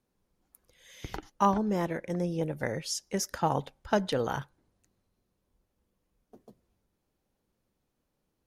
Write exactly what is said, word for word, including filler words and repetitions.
All matter in the universe is called Pudgala.